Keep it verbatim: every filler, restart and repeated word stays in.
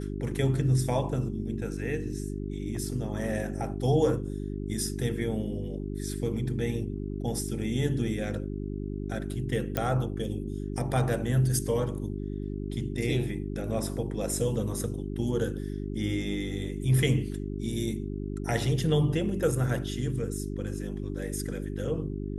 Porque o que nos falta muitas vezes, e isso não é à toa, isso teve um, isso foi muito bem construído e ar- arquitetado pelo apagamento histórico que Sim, teve da nossa população, da nossa cultura, e enfim, e a gente não tem muitas narrativas, por exemplo, da escravidão